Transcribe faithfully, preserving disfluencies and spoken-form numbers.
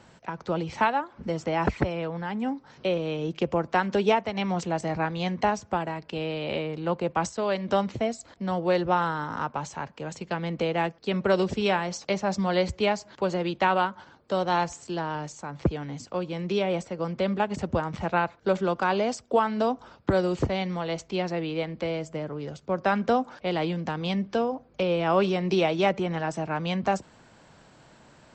actualizada desde hace un año eh, y que por tanto ya tenemos las herramientas para que lo que pasó entonces no vuelva a pasar, que básicamente era quien producía es, esas molestias, pues evitaba todas las sanciones. Hoy en día ya se contempla que se puedan cerrar los locales cuando producen molestias evidentes de ruidos. Por tanto, el ayuntamiento eh, hoy en día ya tiene las herramientas.